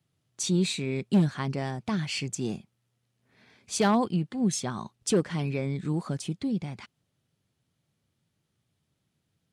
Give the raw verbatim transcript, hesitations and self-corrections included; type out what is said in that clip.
其实蕴含着大世界，小与不小，就看人如何去对待它。